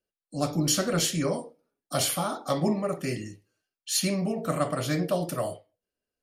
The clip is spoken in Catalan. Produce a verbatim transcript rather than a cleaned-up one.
La consagració es fa amb un martell, símbol que representa el tro.